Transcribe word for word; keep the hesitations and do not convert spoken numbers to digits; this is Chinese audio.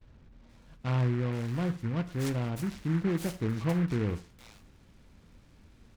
哎哟，莫想遐济啦，你身体才健康着。